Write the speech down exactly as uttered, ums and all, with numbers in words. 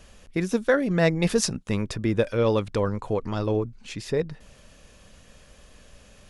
"It is a very magnificent thing to be the Earl of Dorincourt, my lord," she said.